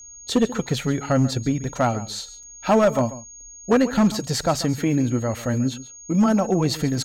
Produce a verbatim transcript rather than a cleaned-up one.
to the quickest route home to beat the crowds. However, when it comes to discussing feelings with our friends, we might not always feel as